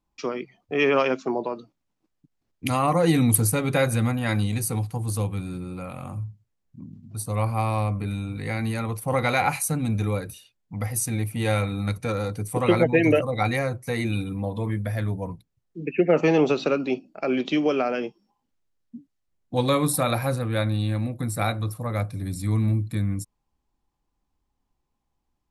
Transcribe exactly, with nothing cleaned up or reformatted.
شويه. ايه رايك في الموضوع ده؟ أنا رأيي المسلسلات بتاعت زمان يعني لسه محتفظة بال بصراحة بال يعني أنا بتفرج عليها أحسن من دلوقتي، وبحس اللي فيها إنك ت- تتفرج عليها بتشوفها وأنت فين بقى؟ تتفرج عليها تلاقي الموضوع بيبقى حلو برضه. بتشوفها فين المسلسلات دي، على اليوتيوب ولا على ايه؟ والله بص، على حسب يعني، ممكن ساعات بتفرج على التلفزيون، ممكن